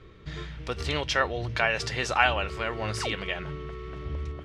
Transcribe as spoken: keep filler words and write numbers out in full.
But the Tingle chart will guide us to his island if we ever want to see him again.